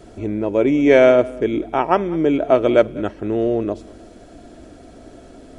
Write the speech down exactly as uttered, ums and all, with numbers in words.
النظرية في الأعم الأغلب نحن